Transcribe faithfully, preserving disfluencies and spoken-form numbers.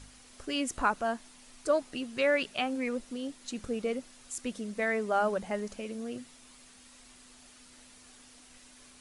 "Please, Papa, don't be very angry with me," she pleaded, speaking very low and hesitatingly.